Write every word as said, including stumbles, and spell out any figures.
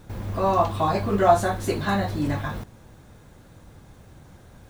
ก็ขอให้คุณรอสักสิบห้านาทีนะคะ